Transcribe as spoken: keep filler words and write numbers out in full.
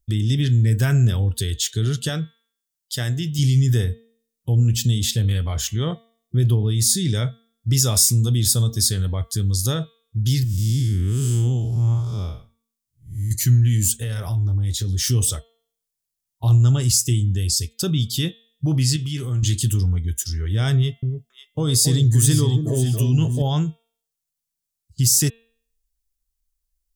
belli bir nedenle ortaya çıkarırken kendi dilini de onun içine işlemeye başlıyor ve dolayısıyla biz aslında bir sanat eserine baktığımızda bir yükümlüyüz eğer anlamaya çalışıyorsak, anlama isteğindeysek. Tabii ki bu bizi bir önceki duruma götürüyor. Yani o eserin güzel olup olduğunu o an hisset